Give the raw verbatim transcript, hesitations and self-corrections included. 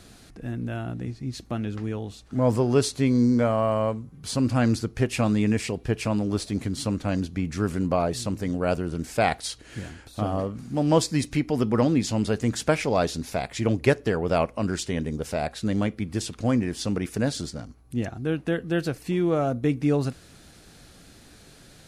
and uh, they, he spun his wheels. Well, the listing, uh, sometimes the pitch on the initial pitch on the listing can sometimes be driven by something rather than facts. Yeah, so. uh, well, most of these people that would own these homes, I think, specialize in facts. You don't get there without understanding the facts, and they might be disappointed if somebody finesses them. Yeah, there, there there's a few uh, big deals that